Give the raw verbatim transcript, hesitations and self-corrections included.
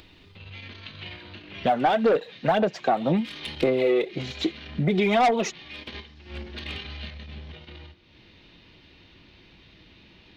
Ya nerede nerede tıkandım? Ee, bir dünya oluştu.